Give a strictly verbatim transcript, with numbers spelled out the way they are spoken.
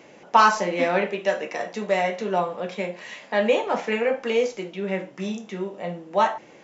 Pass already, I already picked up the card. Too bad, too long. Okay. Uh, name a favorite place that you have been to and what